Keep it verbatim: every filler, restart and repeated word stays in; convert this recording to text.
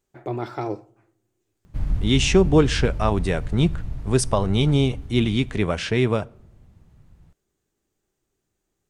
Помахал. Еще больше аудиокниг в исполнении Ильи Кривошеева.